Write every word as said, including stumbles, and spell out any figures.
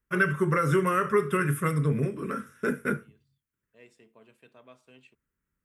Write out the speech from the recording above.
Né? Porque o Brasil é o maior produtor de frango do mundo, né? Isso. É, isso aí pode afetar bastante